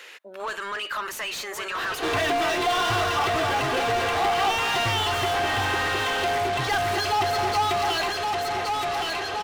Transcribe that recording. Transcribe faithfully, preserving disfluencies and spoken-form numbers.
Were the money conversations in your house?